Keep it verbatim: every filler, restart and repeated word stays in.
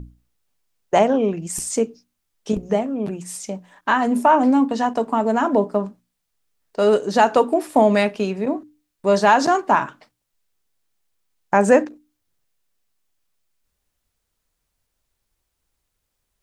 Delícia, que delícia. Ah, não fala não, que eu já tô com água na boca. Tô- já tô com fome aqui, viu? Vou já jantar. Fazer